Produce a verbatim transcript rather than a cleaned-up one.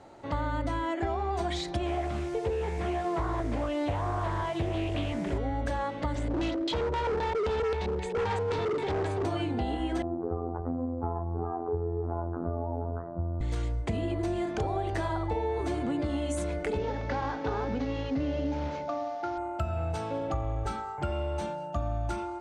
По дорожке весело гуляли и друга повстречали. Здравствуй, милый, ты мне только улыбнись, крепко обними.